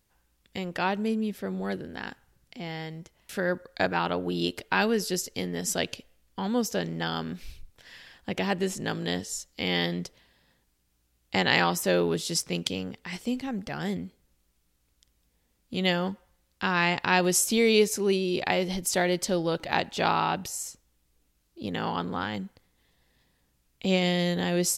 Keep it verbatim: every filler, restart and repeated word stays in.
And God made me for more than that. And for about a week, I was just in this like almost a numb, like I had this numbness. And, and I also was just thinking, I think I'm done. You know, I, I was seriously, I had started to look at jobs, you know, online. And I was